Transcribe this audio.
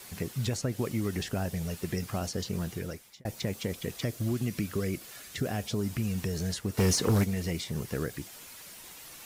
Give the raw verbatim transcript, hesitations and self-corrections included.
Okay, just like what you were describing, like the bid process you went through, like check, check, check, check, check. Wouldn't it be great to actually be in business with this organization with the R I P Y?